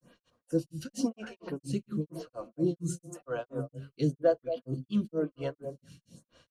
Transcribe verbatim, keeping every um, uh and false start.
The fascinating consequence of Green's theorem is that we can infer again